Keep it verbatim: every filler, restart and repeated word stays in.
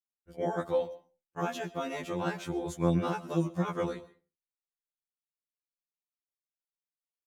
Oracle, Project Financial Actuals will not load properly.